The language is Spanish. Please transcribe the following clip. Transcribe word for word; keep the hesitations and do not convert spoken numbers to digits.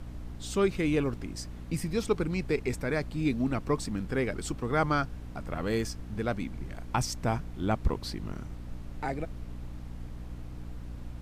Soy Heiel Ortiz y si Dios lo permite estaré aquí en una próxima entrega de su programa A Través de la Biblia. Hasta la próxima. Agra